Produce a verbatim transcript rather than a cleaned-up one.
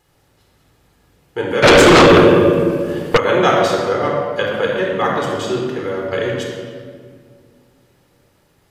Men hvad betyder det? Hvordan lader det sig gøre, at reelt magtesløshed kan være reelt?